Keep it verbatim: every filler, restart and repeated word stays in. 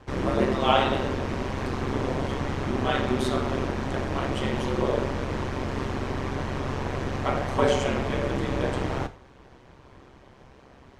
When they glide in, you might do something that might change the world. But question everything that you have.